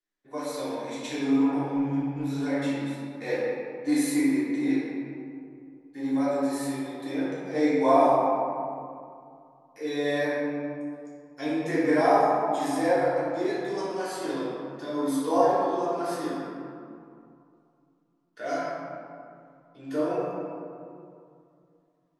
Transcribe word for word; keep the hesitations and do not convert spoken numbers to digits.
Equação, a gente resolveu uma- um, um dos artigos. É dc dt, derivada de c no tempo, é igual é, a integral de zero até b do Laplaciano. Então, é o histórico do Laplaciano, tá? Então,